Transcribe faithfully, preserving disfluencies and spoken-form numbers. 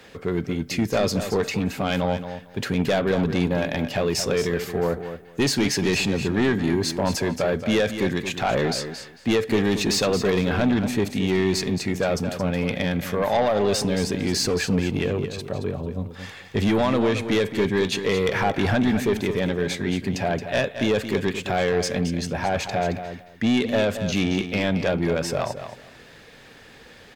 for the two thousand fourteen final between Gabriel Medina and Kelly Slater for this week's edition of The Rear View, sponsored by B F Goodrich Tires. B F Goodrich is celebrating one hundred fifty years in two thousand twenty, and for all our listeners that use social media, which is probably all of them, if you want to wish B F Goodrich a happy one hundred fiftieth anniversary, you can tag at B F Goodrich Tires and use the hashtag B F G and W S L.